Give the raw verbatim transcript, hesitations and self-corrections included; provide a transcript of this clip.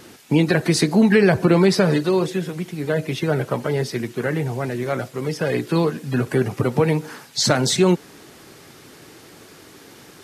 Mientras que se cumplen las promesas de todos esos, viste que cada vez que llegan las campañas electorales nos van a llegar las promesas de todos de los que nos proponen sanción